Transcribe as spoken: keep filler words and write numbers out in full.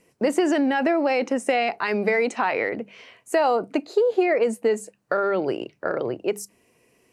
This is another way to say I'm very tired. So the key here is this early, early. It's